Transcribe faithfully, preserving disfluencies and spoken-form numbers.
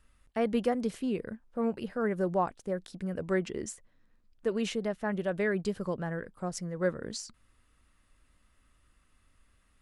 I had begun to fear, from what we heard of the watch they are keeping at the bridges, that we should have found it a very difficult matter crossing the rivers.